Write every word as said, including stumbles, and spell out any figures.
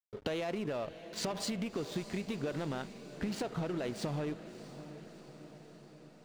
तयारी र सब्सिडीको स्वीकृति गर्नमा कृषकहरूलाई सहयोग